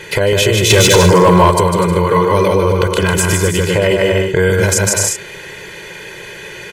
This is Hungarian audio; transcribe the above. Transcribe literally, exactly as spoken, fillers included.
hely, és én is ezt gondolom a Torzondóról, valahol ott a kilenc-tizedik hely lesz.